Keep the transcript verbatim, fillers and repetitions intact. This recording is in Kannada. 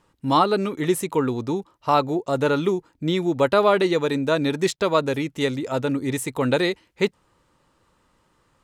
ಮಾಲನ್ನು ಇಳಿಸಿಕೊಳ್ಳುವುದು ಹಾಗೂ ಅದರಲ್ಲೂ ನೀವು ಬಟವಾಡೆಯವರಿಂದ ನಿರ್ದಿಷ್ಟವಾದ ರೀತಿಯಲ್ಲಿ ಅದನ್ನು ಇರಿಸಿಕೊಂಡರೆ ಹೆಚ್ಚು